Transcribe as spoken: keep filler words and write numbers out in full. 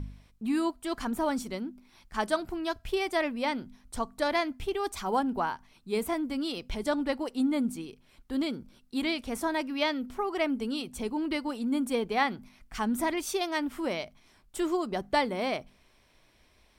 뉴욕주 감사원실은 가정폭력 피해자를 위한 적절한 필요 자원과 예산 등이 배정되고 있는지 또는 이를 개선하기 위한 프로그램 등이 제공되고 있는지에 대한 감사를 시행한 후에 추후 몇 달 내에